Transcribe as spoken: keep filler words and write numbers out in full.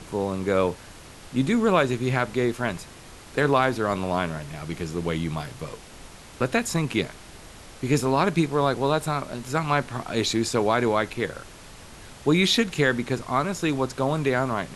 full and go, you do realize if you have gay friends, their lives are on the line right now because of the way you might vote. Let that sink in. Because a lot of people are like, well, that's not, it's not my pro- issue, so why do I care? Well, you should care because honestly, what's going down right